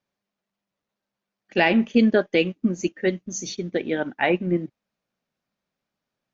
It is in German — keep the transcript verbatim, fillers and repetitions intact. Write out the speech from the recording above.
Kleinkinder denken, sie könnten sich hinter ihren eigenen